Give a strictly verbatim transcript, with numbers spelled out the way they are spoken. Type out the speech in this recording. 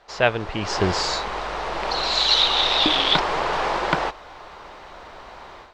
Seven pieces.